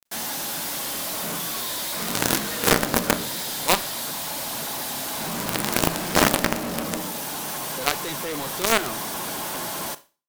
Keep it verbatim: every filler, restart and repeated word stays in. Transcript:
Será que tem freio motor ou não?